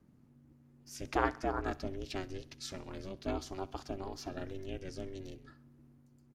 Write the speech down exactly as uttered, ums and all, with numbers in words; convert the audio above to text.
Ces caractères anatomiques indiquent, selon les auteurs, son appartenance à la lignée des hominines.